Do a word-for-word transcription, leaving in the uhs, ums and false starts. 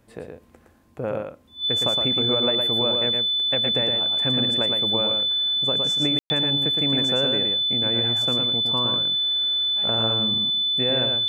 it, but it's like people who are late for work every, every day, like ten minutes late for work. It's like just leave ten, fifteen minutes earlier. You know, you have so much more time. Um, yeah.